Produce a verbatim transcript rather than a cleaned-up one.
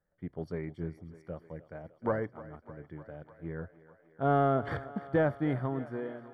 people's ages and stuff like that. Right. I'm not going to do that here. Uh, Daphne hones in.